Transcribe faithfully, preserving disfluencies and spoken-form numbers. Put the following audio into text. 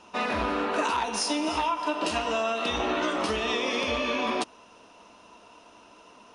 I'd sing a cappella in the rain.